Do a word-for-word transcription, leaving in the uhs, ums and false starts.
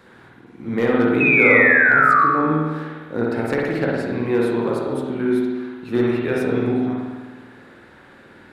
mehr oder weniger ernst genommen. Äh, tatsächlich hat es in mir so was ausgelöst. Ich will mich erst ein Buch